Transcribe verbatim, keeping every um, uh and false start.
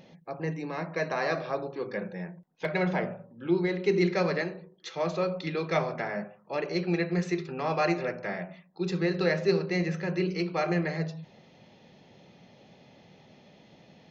अपने दिमाग का दायां भाग उपयोग करते हैं। Fact number five, blue whale के दिल का वजन छह सौ किलो का होता है और एक मिनट में सिर्फ नौ बार ही धड़कता है। कुछ व्हेल तो ऐसे होते हैं जिसका दिल एक बार में महज